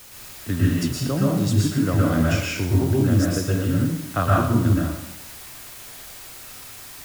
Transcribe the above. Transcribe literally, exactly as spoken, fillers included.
Les Titans disputent leur match au Robina Stadium à Robina.